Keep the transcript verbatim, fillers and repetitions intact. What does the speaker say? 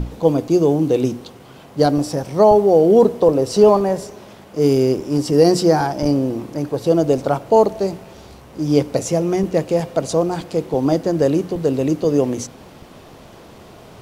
cometido un delito, llámese robo, hurto, lesiones, eh, incidencia en, en cuestiones del transporte y especialmente aquellas personas que cometen delitos del delito de homicidio.